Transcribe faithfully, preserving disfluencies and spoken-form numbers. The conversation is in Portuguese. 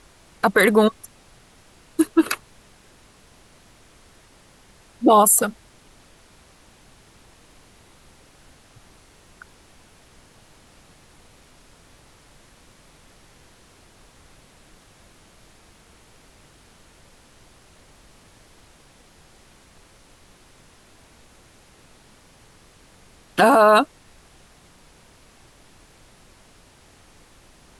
A pergunta, nossa, aham,